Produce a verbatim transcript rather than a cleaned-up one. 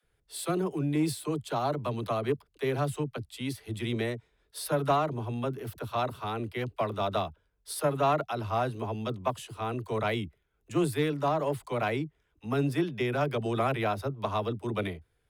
سنہ انیس سو چار بمطابق تیرہ سو پچیس ہجری میں سردار محمد افتخار خان کے پڑدادا سردار الحاج محمد بخش خان کورائی جو ذیلدار آف کورائی منزل ڈیرہ گبولاں ریاست بہاولپور بنے.